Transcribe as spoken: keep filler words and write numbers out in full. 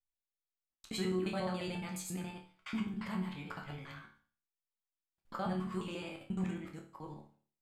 두리번에 남심에 한 가마를 걸으라. 검 후에 물을 붓고